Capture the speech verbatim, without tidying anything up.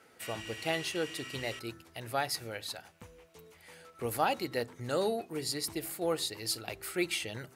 from potential to kinetic and vice versa. Provided that no resistive forces like friction